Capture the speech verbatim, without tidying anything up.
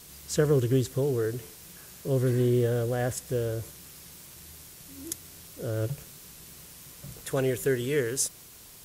several degrees poleward over the uh, last uh, uh, twenty or thirty years.